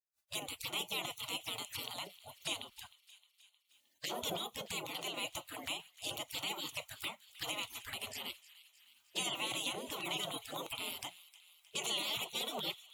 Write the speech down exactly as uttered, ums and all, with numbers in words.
என்று கிடைக்கேட கிடைக்கெடுக்கைகளில் உத்தியனுற்றார். இந்த நோக்கத்தை மனதில் வைத்துக் கொண்டே இங்கு திணை வாசிப்புகள் பதிவேற்றப்படுகின்றன. இதில் வேறு எந்த வணிக நோக்கமும் கிடையாது. இதில் யாருக்கேனும்